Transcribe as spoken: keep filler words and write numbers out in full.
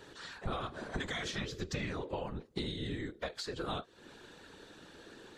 uh, negotiated the deal on E U exit. Uh,